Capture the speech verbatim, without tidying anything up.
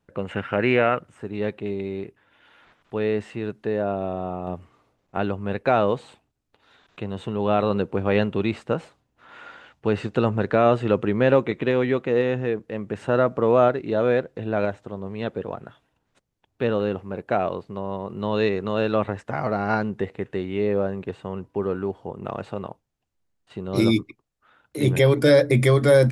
aconsejaría sería que puedes irte a, a los mercados, que no es un lugar donde pues vayan turistas. Puedes irte a los mercados y lo primero que creo yo que debes de empezar a probar y a ver es la gastronomía peruana. Pero de los mercados, no, no de, no de los restaurantes que te llevan, que son puro lujo. No, eso no. Sino de los, ¿Y, y dime. qué otra, y qué otra